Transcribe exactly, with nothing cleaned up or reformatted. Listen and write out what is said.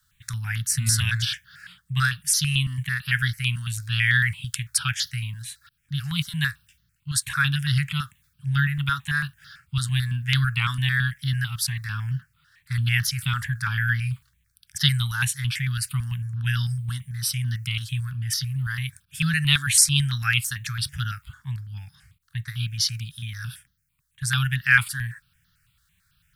the lights and mm-hmm. such. But seeing that everything was there and he could touch things, the only thing that was kind of a hiccup learning about that was when they were down there in the Upside Down and Nancy found her diary saying the last entry was from when Will went missing, the day he went missing, right? He would have never seen the lights that Joyce put up on the wall, like the A, B, C, D, E, F, because that would have been after